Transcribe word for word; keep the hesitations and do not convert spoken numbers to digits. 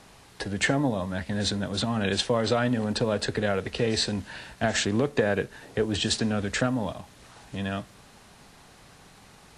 to the tremolo mechanism that was on it. As far as I knew, until I took it out of the case and actually looked at it, it was just another tremolo, you know.